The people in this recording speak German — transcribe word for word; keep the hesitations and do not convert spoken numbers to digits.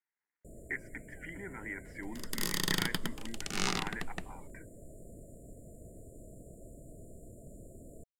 Es gibt viele Variationsmöglichkeiten und normale Abarten.